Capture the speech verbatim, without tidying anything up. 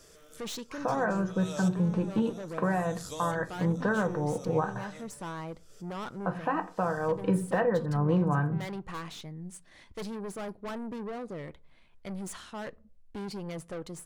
Sorrows with something to eat bread are endurable less. A fat sorrow is better than a lean one. Many passions, that he was like one bewildered, and his heart beating as though to